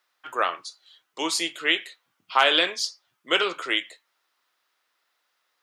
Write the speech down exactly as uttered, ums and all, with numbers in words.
campgrounds: Boosey Creek, Highlands, Middle Creek.